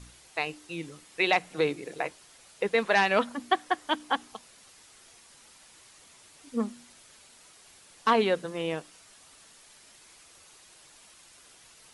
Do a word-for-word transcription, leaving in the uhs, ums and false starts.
Tranquilo. Relax, baby, relax. Es temprano. Ay, Dios mío.